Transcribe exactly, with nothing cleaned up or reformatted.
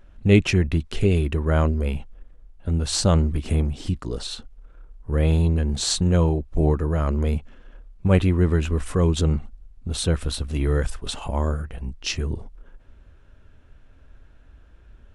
Nature decayed around me, and the sun became heatless. Rain and snow poured around me. Mighty rivers were frozen. The surface of the earth was hard and chill.